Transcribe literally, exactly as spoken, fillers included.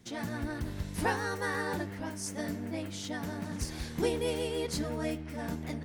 From out across the nations, we need to wake up and